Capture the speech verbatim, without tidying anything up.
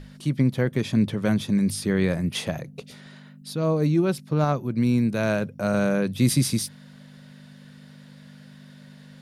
keeping Turkish intervention in Syria in check. So a U S pullout would mean that uh, G C C